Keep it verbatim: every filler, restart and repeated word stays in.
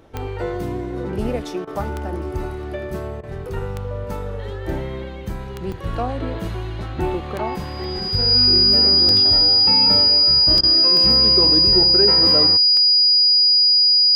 lire cinquanta lire. Vittorio Ducrot, lire duecento. Subito venivo preso dal